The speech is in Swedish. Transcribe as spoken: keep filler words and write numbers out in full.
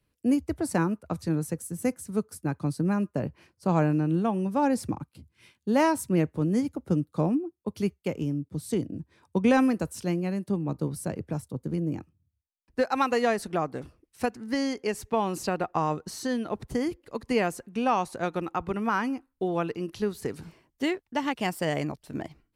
nittio procent av trehundrasextiosex vuxna konsumenter så har den en långvarig smak. Läs mer på niko punkt com och klicka in på syn. Och glöm inte att slänga din tomma dosa i plaståtervinningen. Du, Amanda, jag är så glad du. För att vi är sponsrade av Synoptik och deras glasögonabonnemang All Inclusive. Du, det här kan jag säga är något för mig.